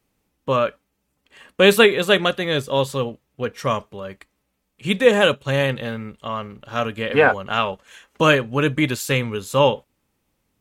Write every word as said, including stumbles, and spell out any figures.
But, but it's like it's like my thing is also with Trump. Like, he did have a plan and on how to get everyone yeah. out, but would it be the same result?